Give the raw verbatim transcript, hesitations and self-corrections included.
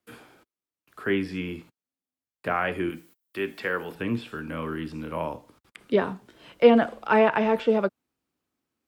crazy guy who did terrible things for no reason at all. Yeah. And I, I actually have a